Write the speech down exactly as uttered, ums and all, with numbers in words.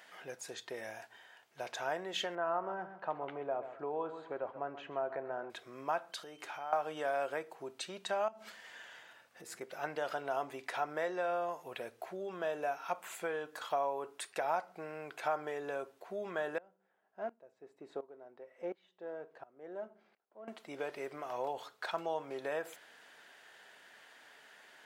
Letztlich der lateinische Name Camomilla flos wird auch manchmal genannt Matricaria recutita. Es gibt andere Namen wie Kamelle oder Kuhmelle, Apfelkraut, Gartenkamille, Kuhmelle. Das ist die sogenannte echte Kamille und die wird eben auch Kamomille.